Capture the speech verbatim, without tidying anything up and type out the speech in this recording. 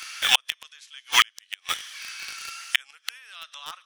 മധ്യപ്രദേശിലേക്ക് വിളിപ്പിക്കുന്നത്. എന്നിട്ട് ആ ദ്വാരക